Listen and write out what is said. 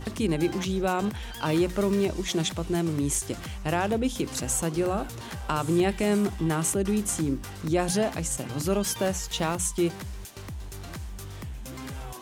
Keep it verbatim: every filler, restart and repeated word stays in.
Taky nevyužívám a je pro mě už na špatném místě. Ráda bych ji přesadila a v nějakém následujícím jaře, až se rozroste z části